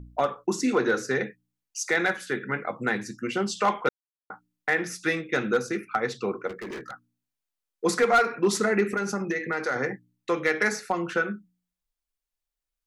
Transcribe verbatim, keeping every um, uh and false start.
और उसी वजह से स्कैनफ स्टेटमेंट अपना एग्जीक्यूशन स्टॉप करता है एंड स्ट्रिंग के अंदर सिर्फ हाई स्टोर करके देता है। उसके बाद दूसरा डिफरेंस हम देखना चाहे तो गेटएस फंक्शन